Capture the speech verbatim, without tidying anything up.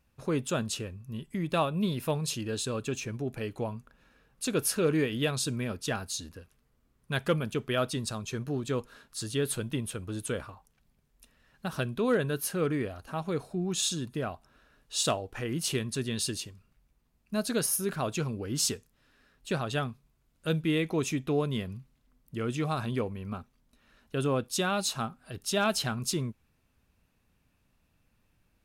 会赚钱，你遇到逆风期的时候就全部赔光，这个策略一样是没有价值的。那根本就不要进场，全部就直接存定存，不是最好？那很多人的策略啊，他会忽视掉少赔钱这件事情。那这个思考就很危险，就好像 N B A 过去多年有一句话很有名嘛，叫做加强、呃、加强进